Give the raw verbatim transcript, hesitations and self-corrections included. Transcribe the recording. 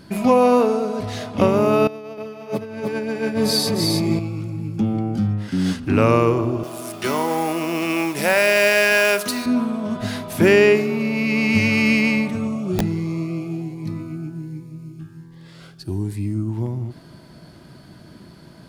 What others see, love don't have to fade away. So if you want